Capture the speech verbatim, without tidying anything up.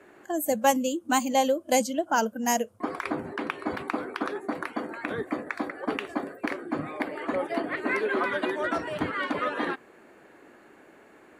సిబ్బంది, మహిళలు, ప్రజలు పాల్గొన్నారు.